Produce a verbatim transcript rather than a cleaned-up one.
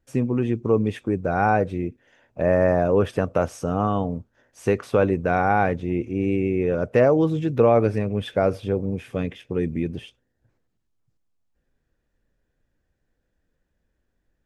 símbolo de promiscuidade, é, ostentação, sexualidade e até uso de drogas em alguns casos de alguns funks proibidos.